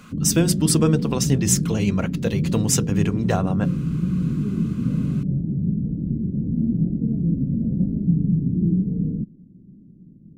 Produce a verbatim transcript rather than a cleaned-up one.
Svým způsobem je to vlastně disclaimer, který k tomu sebevědomí dáváme.